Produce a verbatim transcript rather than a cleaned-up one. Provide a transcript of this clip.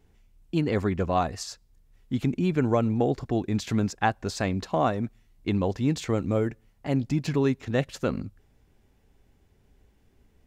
in every device. You can even run multiple instruments at the same time in multi-instrument mode and digitally connect them.